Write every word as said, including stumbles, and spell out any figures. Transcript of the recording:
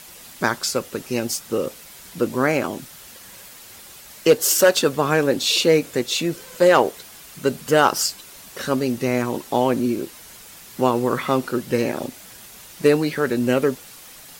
backs up against the, the ground. It's such a violent shake that you felt the dust coming down on you while we're hunkered down. Then we heard another